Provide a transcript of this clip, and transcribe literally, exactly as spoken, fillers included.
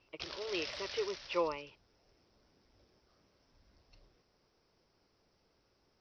I can only accept it with joy.